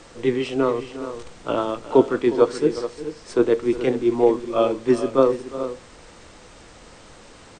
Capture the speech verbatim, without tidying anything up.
divisional uh, cooperative offices so that we can be more uh, visible